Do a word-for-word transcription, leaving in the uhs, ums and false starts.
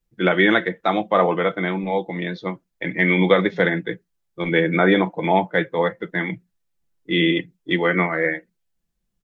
de la vida en la que estamos para volver a tener un nuevo comienzo en, en un lugar diferente, donde nadie nos conozca y todo este tema. Y, y bueno, eh,